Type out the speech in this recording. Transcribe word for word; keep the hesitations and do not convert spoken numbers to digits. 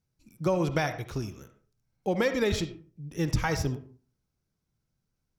goes back to Cleveland. Or maybe they should entice him